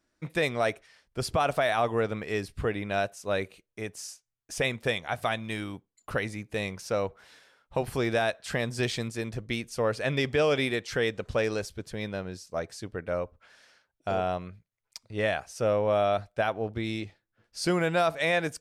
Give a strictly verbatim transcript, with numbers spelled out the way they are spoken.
thing. Like the Spotify algorithm is pretty nuts. Like it's same thing. I find new crazy things. So hopefully that transitions into BeatSource, and the ability to trade the playlist between them is like super dope. Um, yeah. So uh, that will be soon enough, and it's